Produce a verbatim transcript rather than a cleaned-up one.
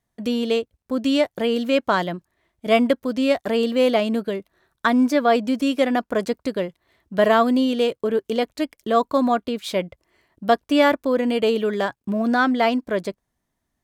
നദിയിലെ പുതിയ റെയിൽവേ പാലം, രണ്ട് പുതിയ റെയിൽവേ ലൈനുകൾ, അഞ്ച് വൈദ്യുതീകരണ പ്രൊജക്ടുകൾ, ബറൗനിയിലെ ഒരു ഇലക്ട്രിക് ലോക്കോമോട്ടീവ് ഷെഡ്, ബക്തിയാർപൂരിനിടയിലുള്ള മൂന്നാം ലൈൻ പ്രൊജക്ട്